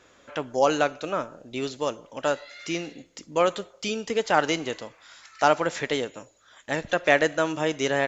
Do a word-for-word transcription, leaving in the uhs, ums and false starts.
একটা বল লাগতো না, ডিউস বল, ওটা তিন বড় তো তিন থেকে চার দিন যেত, তারপরে ফেটে যেত। এক একটা প্যাডের দাম ভাই দেড় হাজার